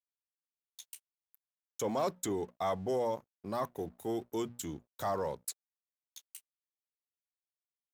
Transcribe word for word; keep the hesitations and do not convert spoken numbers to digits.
Tomato abụọ n'akụkụ otu karọt.